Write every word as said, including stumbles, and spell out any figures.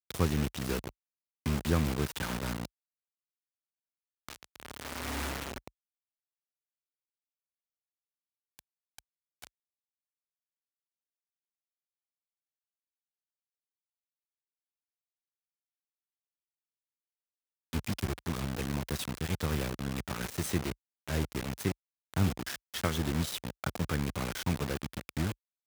Troisième épisode, une bien amoureuse caravane. Depuis que le programme d'alimentation territoriale mené par la C C D a été lancé, Anne Rouch, chargée de mission accompagnée par la Chambre d'agriculture,